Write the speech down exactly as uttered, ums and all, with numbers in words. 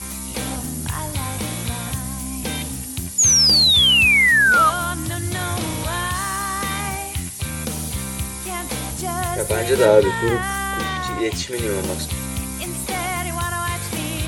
Ya bence de abi grup, grup iletişimini yormak